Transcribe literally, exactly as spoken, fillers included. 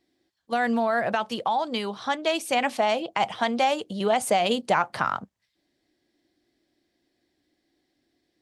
Learn more about the all-new Hyundai Santa Fe at Hyundai U S A dot com.